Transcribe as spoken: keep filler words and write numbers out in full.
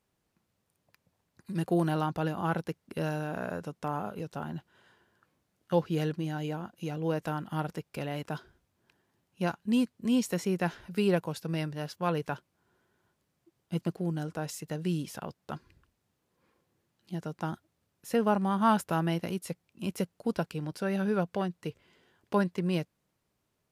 Me kuunnellaan paljon artik- äh, tota, jotain ohjelmia ja, ja luetaan artikkeleita. Ja ni, niistä siitä viidakosta meidän pitäisi valita, että me kuunneltaisiin sitä viisautta. Ja tota, se varmaan haastaa meitä itse, itse kutakin, mutta se on ihan hyvä pointti, pointti miet,